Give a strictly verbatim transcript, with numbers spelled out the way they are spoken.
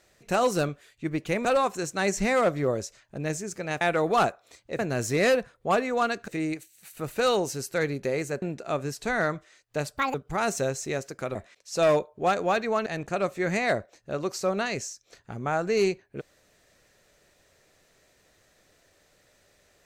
He tells him, you became cut off this nice hair of yours. A Nazir is going to have to add or what? If a Nazir, why do you want to, if he fulfills his thirty days at the end of his term, that's part of the process, he has to cut off. So why why do you want to and cut off your hair? It looks so nice. Amar li